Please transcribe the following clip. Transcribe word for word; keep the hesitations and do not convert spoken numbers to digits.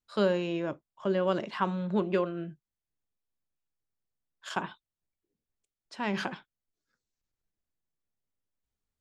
เคยแบบ เขาเรียกว่าอะไร ทำหุ่นยนต์ ค่ะ ใช่ค่ะ